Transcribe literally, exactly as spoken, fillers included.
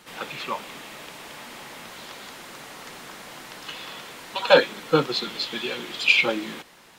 happy flop. Okay, the purpose of this video is to show you